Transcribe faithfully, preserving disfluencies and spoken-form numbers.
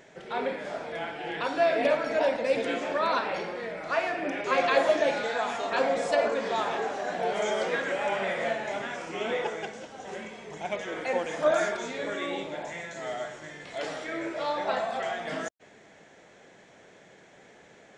I'm, I'm never, never going to make you cry. I am. I, I will make you cry. I will say goodbye. I hope you're recording. And hurt you. You, uh,